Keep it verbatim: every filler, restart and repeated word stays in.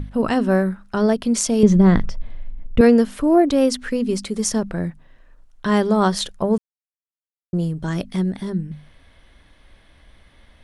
However, all I can say is that, during the four days previous to the supper, I lost all me by M M